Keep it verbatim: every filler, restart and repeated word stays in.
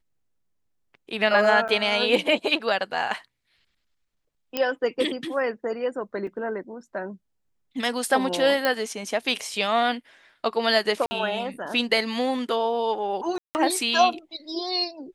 Y no, no, no, tiene ahí Ay, guardada. ¿y a usted qué tipo de series o películas le gustan? Me gusta mucho de Como, las de ciencia ficción o como las de como fin, esa. fin del mundo o Uy, cosas así. también.